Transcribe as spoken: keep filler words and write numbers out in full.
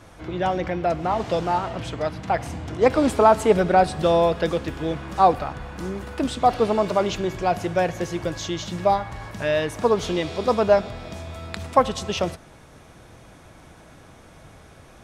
Idealny kandydat na auto, na na przykład taksi. Jaką instalację wybrać do tego typu auta? W tym przypadku zamontowaliśmy instalację B R C Sequence trzydzieści dwa z podłączeniem pod O B D w kwocie trzy tysiące.